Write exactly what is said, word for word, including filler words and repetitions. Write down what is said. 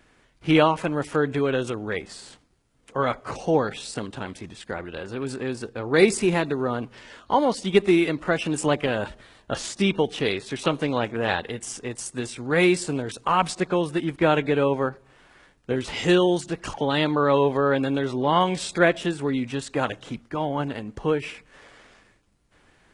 He often referred to it as a race, or a course, sometimes he described it as. It was, it was a race he had to run. Almost you get the impression it's like a, a steeplechase or something like that. It's, it's this race, and there's obstacles that you've got to get over. There's hills to clamber over, and then there's long stretches where you just got to keep going and push.